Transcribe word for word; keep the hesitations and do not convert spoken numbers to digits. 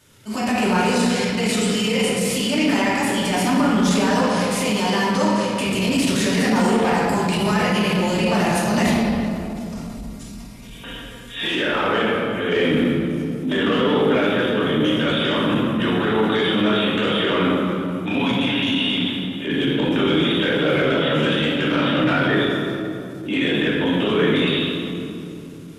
En cuenta que varios de sus líderes siguen en Caracas y ya se han pronunciado señalando que tienen instrucciones de Maduro para continuar en el poder y para responder. Sí, a ver, eh, de nuevo, gracias por la invitación. Yo creo que es una situación muy difícil desde el punto de vista de las relaciones internacionales y desde el punto de vista